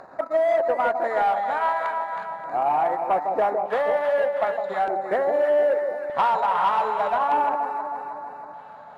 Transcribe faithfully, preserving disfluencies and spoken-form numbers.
Oke, cuma sayangnya. Ay, pasyal de, pasyal de, hala hala na.